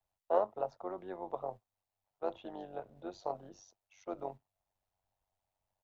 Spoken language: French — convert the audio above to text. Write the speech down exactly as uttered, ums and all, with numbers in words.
un place Colombier Vaubrun, vingt-huit mille deux cent dix Chaudon